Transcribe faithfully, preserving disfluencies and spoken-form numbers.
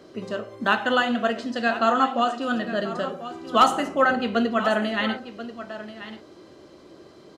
డాక్టర్లు ఆయన పరీక్షించగా corona positive అని నిర్ధారించారు. శ్వాస తీసుకోవడానికి ఇబ్బంది పడ్డారని ఆయన ఇబ్బంది పడ్డారని ఆయన